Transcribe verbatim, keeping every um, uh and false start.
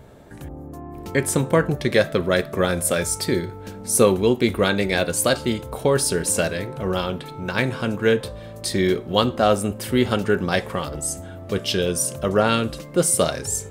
It's important to get the right grind size too, so we'll be grinding at a slightly coarser setting, around nine hundred to one thousand three hundred microns, which is around this size.